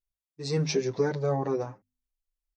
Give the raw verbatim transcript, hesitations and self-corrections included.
Bizim çocuklar da orada.